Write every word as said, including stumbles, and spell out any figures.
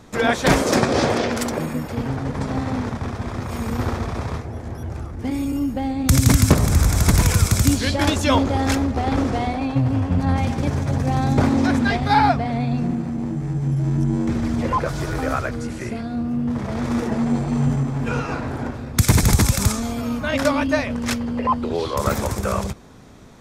Bang bang. He shot me down, bang bang. I hit the ground, bang bang. Il y a le quartier général activé. Sniper à terre. Drone en attente d'ordre.